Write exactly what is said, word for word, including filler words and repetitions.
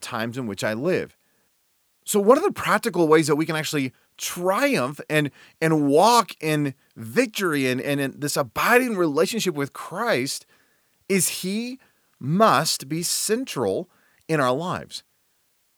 times in which I live. So what are the practical ways that we can actually triumph and, and walk in victory and, and in this abiding relationship with Christ is He must be central in our lives.